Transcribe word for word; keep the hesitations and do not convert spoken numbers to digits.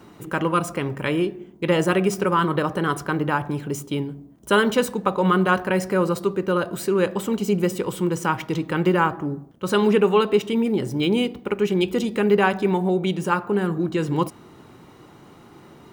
v Karlovarském kraji, kde je zaregistrováno devatenáct kandidátních listin. V celém Česku pak o mandát krajského zastupitele usiluje osm tisíc dvě stě osmdesát čtyři kandidátů. To se může do voleb ještě mírně změnit, protože někteří kandidáti mohou být v zákonné lhůtě zmocněni.